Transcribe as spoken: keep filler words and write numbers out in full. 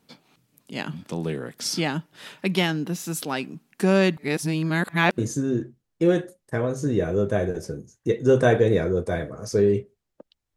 Yeah. The lyrics. Yeah. Again, this is like good. 你是因为台湾是亚热带的城市，热带跟亚热带嘛，所以